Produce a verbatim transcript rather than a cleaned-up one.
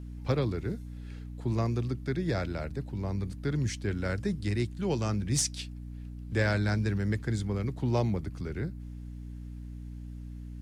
paraları kullandırdıkları yerlerde, kullandırdıkları müşterilerde gerekli olan risk değerlendirme mekanizmalarını kullanmadıkları,